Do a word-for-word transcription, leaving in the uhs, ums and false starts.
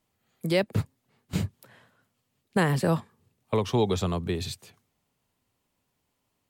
Jep. Näinhän se on. Haluatko Hugo sanoa biisistä?